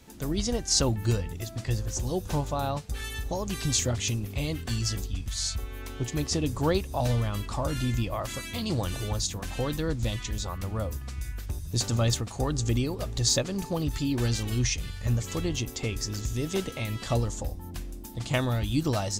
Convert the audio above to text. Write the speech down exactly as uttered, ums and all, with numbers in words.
The reason it's so good is because of its low profile, quality construction, and ease of use, which makes it a great all-around car D V R for anyone who wants to record their adventures on the road. This device records video up to seven twenty p resolution, and the footage it takes is vivid and colorful. The camera utilizes